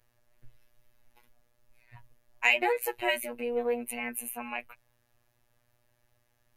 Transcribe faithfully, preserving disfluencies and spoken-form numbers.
I don't suppose you'll be willing to answer some of my questions.